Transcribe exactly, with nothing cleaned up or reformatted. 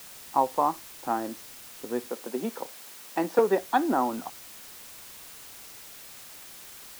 alpha times the width of the vehicle. And so the unknown